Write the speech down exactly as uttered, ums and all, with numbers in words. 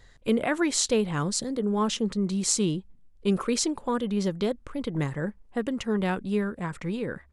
In every state house and in Washington, D C, increasing quantities of dead printed matter have been turned out year after year.